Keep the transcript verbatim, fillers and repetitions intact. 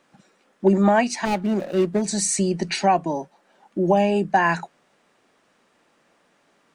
we might have been able to see the trouble way back